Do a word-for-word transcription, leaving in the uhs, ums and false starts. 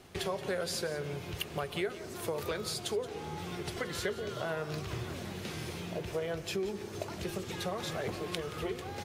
Top, there's um, my gear for Glenn's tour. It's pretty simple. Um, I play on two different guitars. I actually play on three.